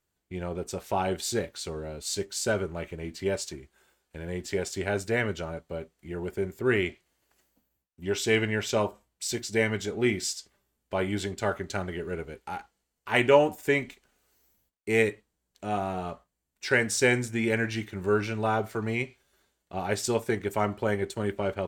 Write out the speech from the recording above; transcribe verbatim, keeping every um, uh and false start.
you know, that's a five six or a six seven like an A T S T. And an A T S T has damage on it, but you're within three. You're saving yourself six damage at least by using Tarkhan Town to get rid of it. I I don't think it uh, transcends the energy conversion lab for me. Uh, I still think if I'm playing a twenty-five health